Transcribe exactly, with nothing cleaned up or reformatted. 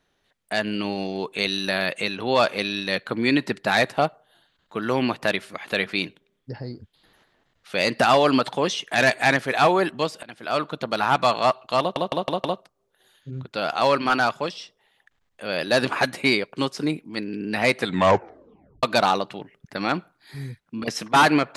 انه ال- اللي هو الكوميونتي بتاعتها كلهم محترف محترفين. دي حقيقة. فانت اول ما تخش، انا انا في الاول، بص انا في الاول كنت بلعبها غ- غلط غلط غلط غلط. مم. كنت اول ما انا اخش آه، لازم حد يقنصني من نهاية الموجر على طول، تمام. مم. بس بعد ما